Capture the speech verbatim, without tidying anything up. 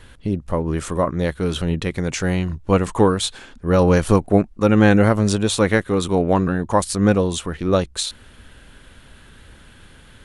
He'd probably forgotten the echoes when he'd taken the train, but of course, the railway folk won't let a man who happens to dislike echoes go wandering across the meadows where he likes.